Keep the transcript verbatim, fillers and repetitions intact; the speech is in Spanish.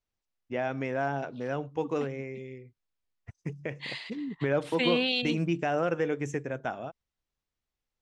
Ya me da, me da un poco de, me da un poco de Sí, indicador de lo que se trataba.